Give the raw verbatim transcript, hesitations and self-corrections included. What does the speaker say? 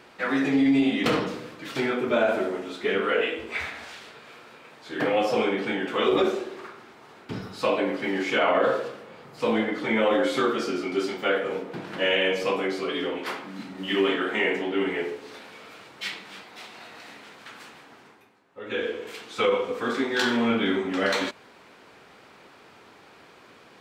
everything you need to clean up the bathroom and just get it ready. So you're going to want something to clean your toilet with, something to clean your shower, something to clean all your surfaces and disinfect them, and something so that you don't mutilate your hands while doing it. Okay, so the first thing you're going to want to do when you actually